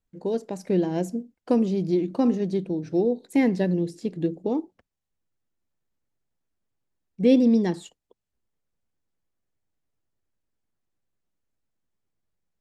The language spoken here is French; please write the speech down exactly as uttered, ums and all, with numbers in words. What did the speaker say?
cause parce que l'asthme, comme j'ai dit, comme je dis toujours, c'est un diagnostic de quoi? D'élimination.